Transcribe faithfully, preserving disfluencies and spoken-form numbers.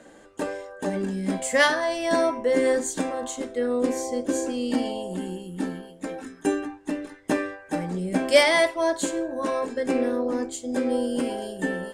When you try your best but you don't succeed, when you get what you want but not what you need.